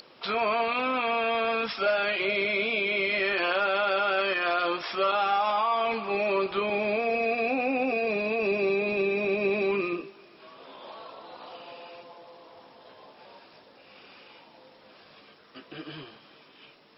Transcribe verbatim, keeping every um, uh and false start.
فإياي فاعبدون.